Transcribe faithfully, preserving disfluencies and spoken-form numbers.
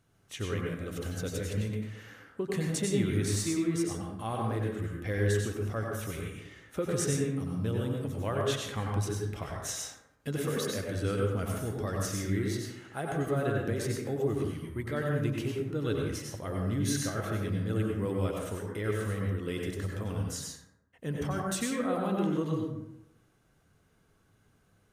Turing and Lufthansa Technik will continue his series on automated repairs with Part three, focusing on milling of large composite parts. In the first episode of my four-part series, I provided a basic overview regarding the capabilities of our new scarfing and milling robot for airframe-related components. In Part two, I went a little